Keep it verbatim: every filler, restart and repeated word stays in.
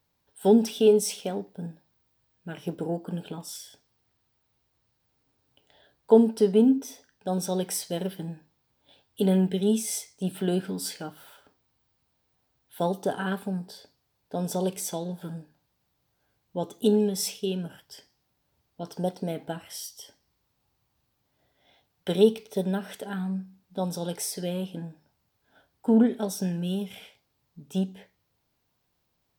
vond geen schelpen, maar gebroken glas. Komt de wind, dan zal ik zwerven, in een bries die vleugels gaf. Valt de avond, dan zal ik zalven, wat in me schemert, wat met mij barst. Breekt de nacht aan, dan zal ik zwijgen, koel als een meer, diep